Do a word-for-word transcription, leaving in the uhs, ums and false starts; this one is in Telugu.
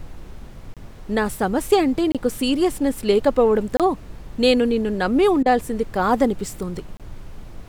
నా సమస్య అంటే నీకు సీరియస్నెస్ లేకపోవడంతో నేను నిన్ను నమ్మి ఉండాల్సింది కాదనిపిస్తోంది.